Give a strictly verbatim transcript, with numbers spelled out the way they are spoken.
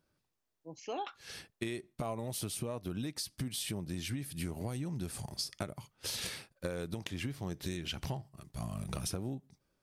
Bonsoir. Et parlons ce soir de l'expulsion des Juifs du Royaume de France. Alors, euh, donc les Juifs ont été, j'apprends, par, grâce à vous,